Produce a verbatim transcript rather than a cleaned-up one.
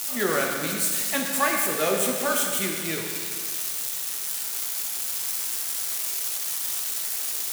your enemies and pray for those who persecute you.